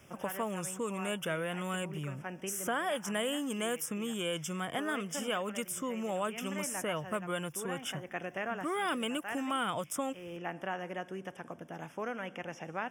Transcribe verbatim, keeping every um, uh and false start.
akɔfa wo nsuo nyu na adware no abio saa egina ye nyina atumi ye adwuma enam gye a wogye tuo mu a wadwene mu sɛ ɔpabre no to atwa bra me ne kuma ɔton la entrada gratuita está completada aforo no hay que reservar